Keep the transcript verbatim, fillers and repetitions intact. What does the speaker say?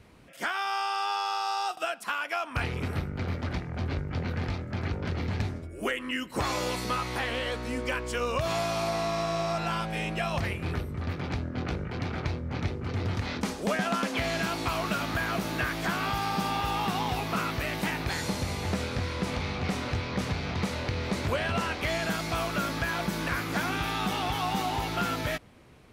Call the Tiger Man. When you cross my path, you got your whole life in your hand. Well, I get up on the mountain, I call my big hat back. Well, I get up on the mountain, I call my big